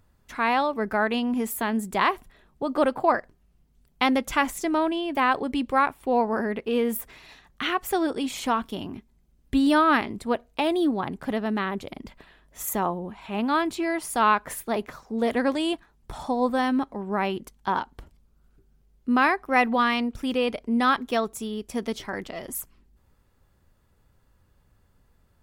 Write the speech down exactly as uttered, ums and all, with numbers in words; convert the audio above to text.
trial regarding his son's death would go to court. And the testimony that would be brought forward is absolutely shocking, beyond what anyone could have imagined. So hang on to your socks, like literally pull them right up. Mark Redwine pleaded not guilty to the charges.